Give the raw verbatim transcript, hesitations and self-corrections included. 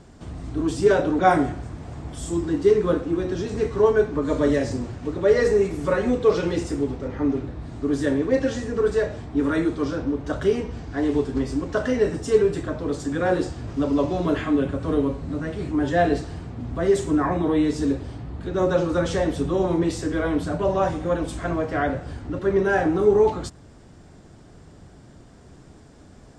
Друзья другами. Судный день, говорит, и в этой жизни, кроме богобоязни. Богобоязни в раю тоже вместе будут, альхамдулилля, друзьями. И в этой жизни, друзья, и в раю тоже муттакин, они будут вместе. Муттакин — это те люди, которые собирались на благом, альхамдулилля, которые вот на таких маджалис, поездку на умру ездили, когда мы даже возвращаемся дома, вместе собираемся, об Аллахе говорим, субхану ва та'аля, напоминаем на уроках.